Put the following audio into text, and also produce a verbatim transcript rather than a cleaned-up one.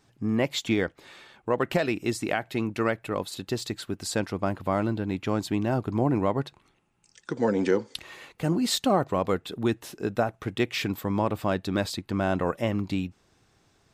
next year. Robert Kelly is the Acting Director of Statistics with the Central Bank of Ireland, and he joins me now. Good morning, Robert. Good morning, Joe. Can we start, Robert, with that prediction for modified domestic demand, or M D